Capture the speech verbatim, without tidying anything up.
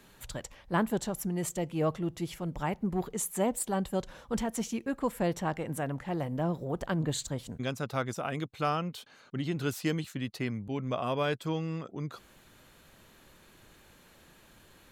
Landwirtschaftsminister Georg Ludwig von Breitenbuch ist selbst Landwirt und hat sich die Öko-Feldtage in seinem Kalender rot angestrichen. Ein ganzer Tag ist eingeplant und ich interessiere mich für die Themen Bodenbearbeitung und